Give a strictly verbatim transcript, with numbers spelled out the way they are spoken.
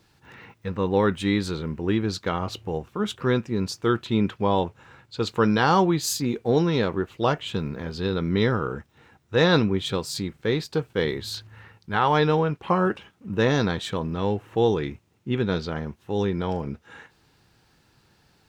in the Lord Jesus and believe his gospel. First Corinthians thirteen twelve says, "For now we see only a reflection as in a mirror. Then we shall see face to face. Now I know in part, then I shall know fully, even as I am fully known."